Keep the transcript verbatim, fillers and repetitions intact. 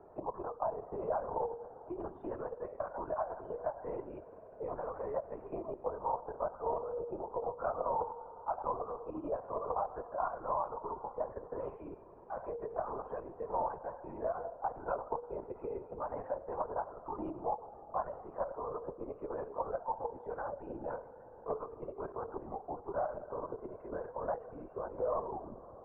como que nos parece algo y un cielo espectacular, Villa Castelli, es una localidad pequeña y podemos observar todo, hemos convocado a todos los guías, a todos los artesanos, a los grupos que hacen trekking, a que empezamos, realicemos esta actividad, ayudados por gente que, que maneja el tema del astroturismo, para explicar todo lo que tiene que ver con la composición andina, todo lo que tiene que ver con el turismo cultural, todo lo que tiene que ver con la espiritualidad